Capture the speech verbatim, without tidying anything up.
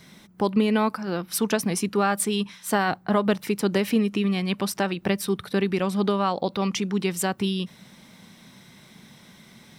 podmienok v súčasnej situácii sa Robert Fico definitívne nepostaví pred súd, ktorý by rozhodoval o tom, či bude vzatý